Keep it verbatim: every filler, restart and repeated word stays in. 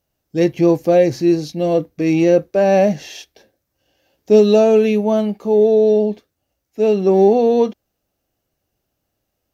Let your faces not be abashed. The lowly one called the Lord